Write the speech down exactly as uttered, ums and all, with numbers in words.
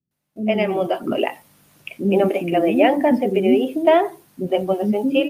en el mundo escolar. Mi nombre es Claudia Yanca, soy periodista de Fundación Chile